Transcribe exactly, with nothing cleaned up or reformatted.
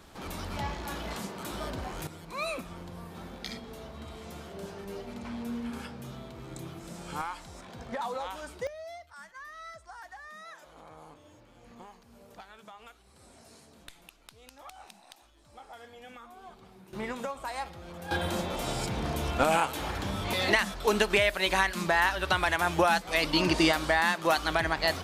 Hah? Ya Allah Gusti, panas lada. Panas banget. Minum. Mak ada minum mau? Minum dong sayang. Nah, untuk biaya pernikahan Mbak, untuk tambah-nambah buat wedding gitu ya Mbak, buat nambah-nambah